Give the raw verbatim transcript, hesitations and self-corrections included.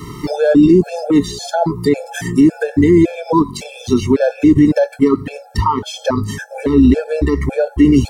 You are living with something. In the name of Jesus, we are living that we have been touched. We are living that we have been